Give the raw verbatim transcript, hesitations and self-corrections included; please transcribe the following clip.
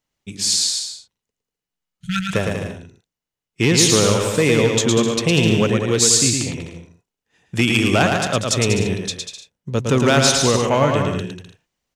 Then Israel failed to obtain what it was seeking. The elect obtained it, but the rest were hardened